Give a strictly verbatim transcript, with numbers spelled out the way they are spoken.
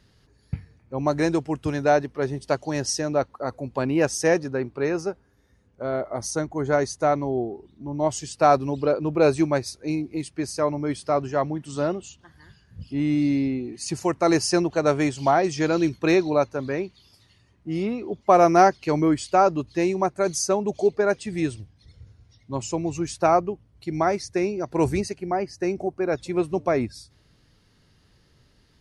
É uma grande oportunidade para a gente estar conhecendo a, a companhia, a sede da empresa. Uh, a Sanco já está no, no nosso estado, no, no Brasil, mas em, em especial no meu estado já há muitos anos. Uhum. E se fortalecendo cada vez mais, gerando emprego lá também. E o Paraná, que é o meu estado, tem uma tradição do cooperativismo. Nós somos o estado que mais tem, a província que mais tem cooperativas no país.